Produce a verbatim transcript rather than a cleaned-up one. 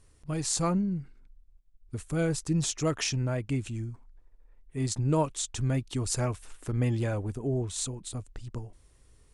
My son, the first instruction I give you is not to make yourself familiar with all sorts of people.